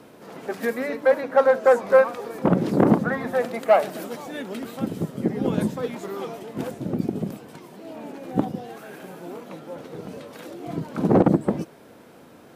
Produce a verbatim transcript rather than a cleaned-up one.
If you need medical assistance, please indicate.